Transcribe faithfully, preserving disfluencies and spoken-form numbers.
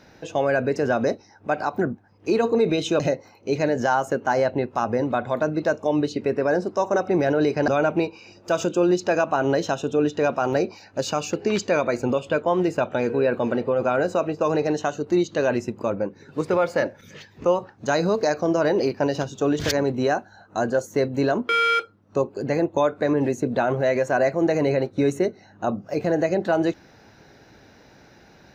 সময়টা বেঁচে যাবে, বাট আপনার এইরকমই বেশি এখানে যা আছে তাই আপনি পাবেন, বাট হঠাৎ বিটাৎ কম বেশি পেতে পারেন। সো তখন আপনি ম্যানুয়ালি এখানে ধরেন আপনি চারশো চল্লিশ টাকা পান নাই, সাতশো চল্লিশ টাকা পান নাই, সাতশো তিরিশ টাকা পাইছেন, দশ টাকা কম দিচ্ছে আপনাকে কুরিয়ার কোম্পানি কোনো কারণে। সো আপনি তখন এখানে সাতশো তিরিশ টাকা রিসিভ করবেন, বুঝতে পারছেন? তো যাই হোক, এখন ধরেন এখানে সাতশো চল্লিশ টাকা আমি দিয়া জাস্ট সেভ দিলাম। তো দেখেন কর্ড পেমেন্ট রিসিভ ডান হয়ে গেছে। আর এখন দেখেন এখানে কি হয়েছে, এখানে দেখেন ট্রানজ্যাকশন